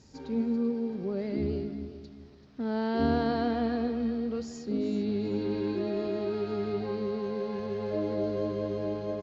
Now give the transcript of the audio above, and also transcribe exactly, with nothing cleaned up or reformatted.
Still wait and see.